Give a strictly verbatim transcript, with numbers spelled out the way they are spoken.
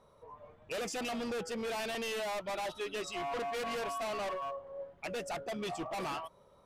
ఎలక్షన్ల ముందు వచ్చి మీరు ఆయనని అరెస్ట్ చేసి ఇప్పుడు పేరు చేరుస్తా ఉన్నారు అంటే చట్టం మీ చుట్టమా?